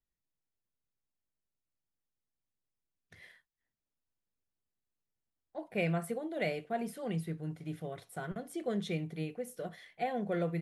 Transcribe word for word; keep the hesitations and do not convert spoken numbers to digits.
Ok, ma secondo lei quali sono i suoi punti di forza? Non si concentri, questo è un colloquio